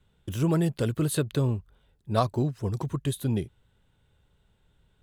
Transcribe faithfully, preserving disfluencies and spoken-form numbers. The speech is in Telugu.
గిర్రుమనే తలుపుల శబ్దం నాకు వణుకు పుట్టిస్తుంది.